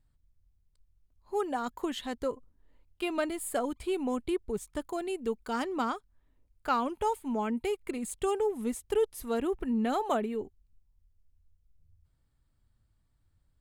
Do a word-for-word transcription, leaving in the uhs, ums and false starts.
હું નાખુશ હતો કે મને સૌથી મોટી પુસ્તકોની દુકાનમાં "કાઉન્ટ ઓફ મોન્ટે ક્રિસ્ટો"નું વિસ્તૃત સ્વરૂપ ન મળ્યું.